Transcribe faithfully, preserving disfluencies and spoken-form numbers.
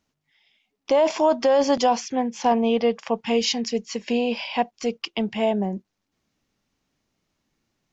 Therefore, dose adjustments are needed for patients with severe hepatic impairment.